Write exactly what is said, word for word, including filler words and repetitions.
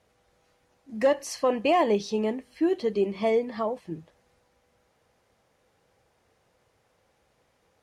Götz von Berlichingen führte den hellen Haufen.